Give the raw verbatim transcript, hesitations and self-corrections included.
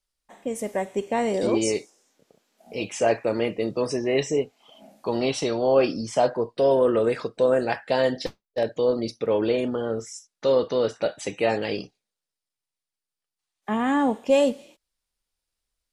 que se practica de dos. Y exactamente, entonces ese, con ese voy y saco todo, lo dejo todo en la cancha, todos mis problemas, todo, todo está, se quedan ahí. Ah, ok.